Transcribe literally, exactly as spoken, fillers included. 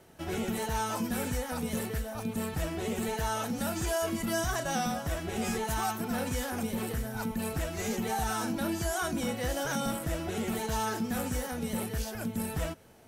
ميدلا نو يا ميدلا ميدلا نو يا ميدلا ميدلا نو يا ميدلا ميدلا نو يا ميدلا ميدلا نو يا ميدلا